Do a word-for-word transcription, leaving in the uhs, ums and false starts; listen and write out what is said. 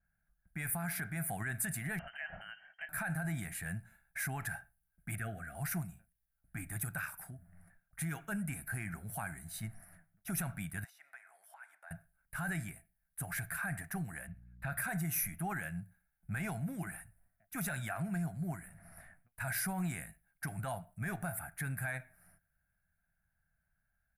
边发誓边否认自己认识。看他的眼神，说着：“彼得，我饶恕你。”彼得就大哭。只有恩典可以融化人心，就像彼得的心被融化一般。他的眼总是看着众人，他看见许多人，没有牧人，就像羊没有牧人。他双眼肿到没有办法睁开。